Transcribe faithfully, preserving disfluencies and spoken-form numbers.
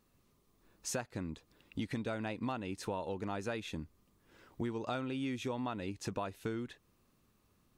Second, you can donate money to our organisation. We will only use your money to buy food,